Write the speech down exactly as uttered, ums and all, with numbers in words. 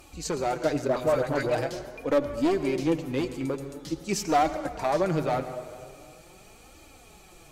इक्कीस हजार का इजाफा रखा गया है और अब ये वेरिएंट नई कीमत इक्कीस लाख अट्ठावन हजार